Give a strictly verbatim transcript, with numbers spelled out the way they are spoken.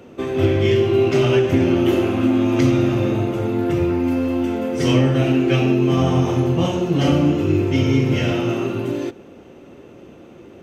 Sorang